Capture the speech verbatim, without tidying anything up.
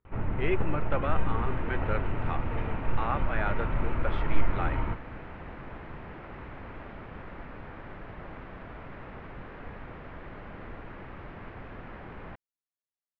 ایک مرتبہ آنکھ میں درد تھا، آپ عیادت کو تشریف لائے۔